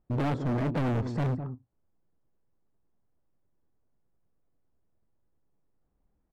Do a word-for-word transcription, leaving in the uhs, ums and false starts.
ده سمعتها نفسها